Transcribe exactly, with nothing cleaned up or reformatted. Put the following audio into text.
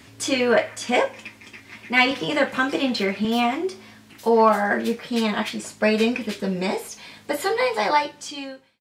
to tip. Now you can either pump it into your hand or you can actually spray it in because it's a mist. But sometimes I like to